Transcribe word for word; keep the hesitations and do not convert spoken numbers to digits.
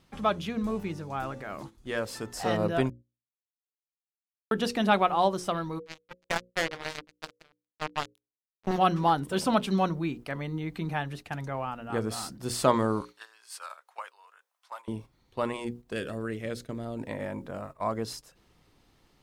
talked about June movies a while ago. Yes, it's and, uh, been... Uh, we're just going to talk about all the summer movies in one month. There's so much in one week. I mean, you can kind of just kind of go on and on. Yeah, this, and on. This summer is uh, quite loaded. Plenty, plenty that already has come out, and uh, August